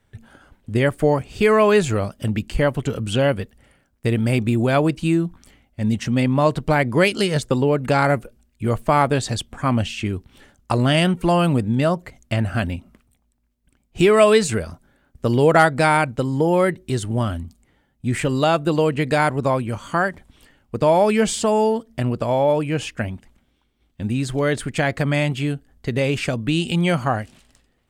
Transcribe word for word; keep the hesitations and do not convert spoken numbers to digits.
Therefore, hear, O Israel, and be careful to observe it, that it may be well with you, and that you may multiply greatly as the Lord God of your fathers has promised you, a land flowing with milk and honey. Hear, O Israel, the Lord our God, the Lord is one. You shall love the Lord your God with all your heart, with all your soul, and with all your strength. And these words which I command you today shall be in your heart.